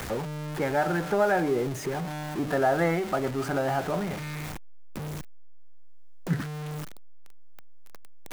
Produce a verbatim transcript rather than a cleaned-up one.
que agarre toda la evidencia y te la dé para que tú se la dejes a tu amiga.